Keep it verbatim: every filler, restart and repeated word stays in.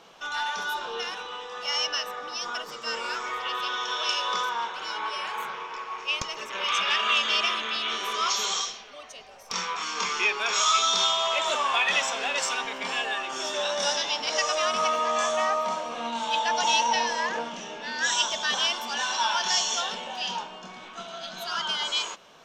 Agarrar su celular y además, mientras se carga, ofrecen juegos y trivias en las que se pueden llevar remeras y pinusos muy chetos. Bien, pero estos paneles solares son los que generan la electricidad. Totalmente, esta camioneta que está acá está conectada a este panel solar fotovoltaico que el sol le da energía.